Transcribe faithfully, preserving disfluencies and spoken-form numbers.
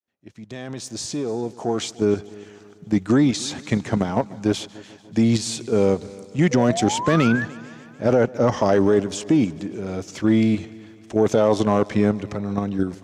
If you damage the seal, of course, the the grease can come out. This these uh, U-joints are spinning at a, a high rate of speed, uh, three, four thousand R P M, depending on your